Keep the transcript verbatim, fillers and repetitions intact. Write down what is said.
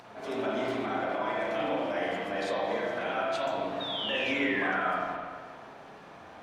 ซึ่งวันนี้ที่มากันน้อยทั้งหมดในในสองเนี่ยแต่ละช่องได้ยื่นมา